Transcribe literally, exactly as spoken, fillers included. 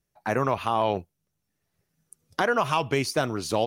I don't know how, I don't know how based on result